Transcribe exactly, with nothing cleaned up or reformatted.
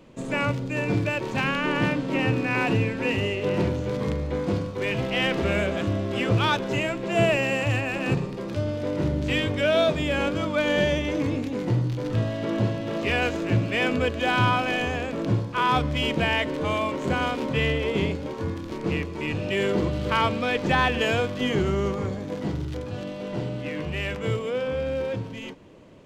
Something that time cannot erase. Whenever you are tempted to go the other way, just remember, darling, I'll be back home someday. If you knew how much I loved you,